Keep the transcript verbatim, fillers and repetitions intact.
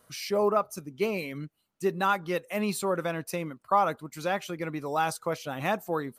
showed up to the game did not get any sort of entertainment product, which was actually going to be the last question I had for you